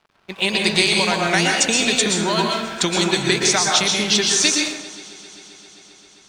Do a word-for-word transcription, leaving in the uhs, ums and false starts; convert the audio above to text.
and ended the game on a nineteen to two run to win the Big South Championship six.